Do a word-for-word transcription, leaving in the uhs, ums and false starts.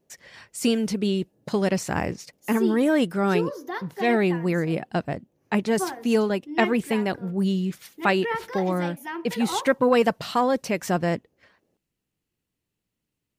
seem to be politicized. And I'm really growing very weary of it. I just feel like everything that we fight for, if you strip away the politics of it,